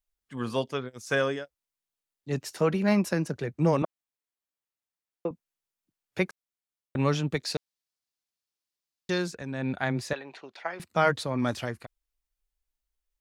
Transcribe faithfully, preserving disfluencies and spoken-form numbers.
resulted in a sale yet? It's thirty-nine cents a click. No, not pixel, conversion pixel. And then I'm selling through Thrive cards on my Thrive card.